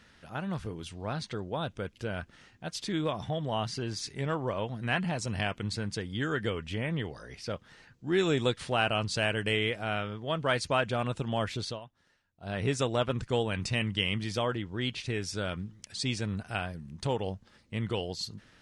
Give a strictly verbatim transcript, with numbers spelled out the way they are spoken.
I don't know if it was rust or what, but uh, that's two uh, home losses in a row, and that hasn't happened since a year ago, January. So really looked flat on Saturday. Uh, one bright spot, Jonathan Marchessault, uh, his eleventh goal in ten games. He's already reached his um, season uh, total in goals.